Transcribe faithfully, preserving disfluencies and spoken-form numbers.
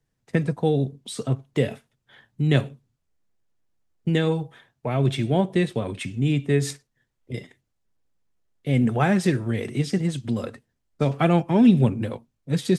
Tentacles of death. No, no. Why would you want this? Why would you need this? Yeah. And why is it red? Is it his blood? So I don't, I don't even want to know. Let's just